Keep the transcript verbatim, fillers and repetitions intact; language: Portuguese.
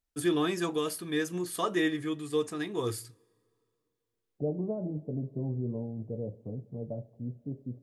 Os vilões eu gosto mesmo só dele, viu? Dos outros eu nem gosto. Tem alguns animes também que tem um vilão interessante, mas aqui específico